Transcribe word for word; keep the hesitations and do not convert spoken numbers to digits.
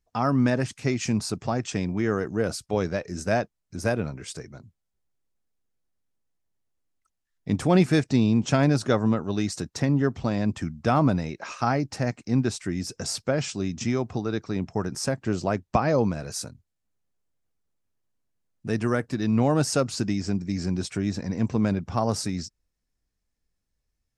our medication supply chain, we are at risk. Boy, that is that is that an understatement? In twenty fifteen, China's government released a ten-year plan to dominate high-tech industries, especially geopolitically important sectors like biomedicine. They directed enormous subsidies into these industries and implemented policies